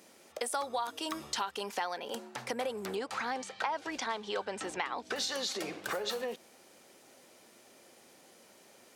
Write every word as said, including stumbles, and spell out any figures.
is a walking, talking felony, committing new crimes every time he opens his mouth. This is the president.